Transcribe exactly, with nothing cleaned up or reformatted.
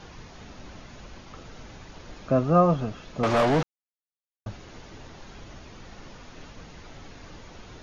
Сказал же, что зовут